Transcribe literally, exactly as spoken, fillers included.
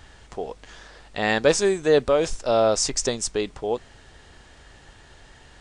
port. And basically they're both uh, sixteen speed port.